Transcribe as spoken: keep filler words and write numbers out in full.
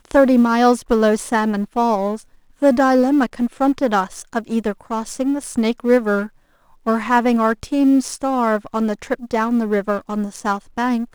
Thirty miles below Salmon Falls, the dilemma confronted us of either crossing the Snake River or having our team starve on the trip down the river on the south bank.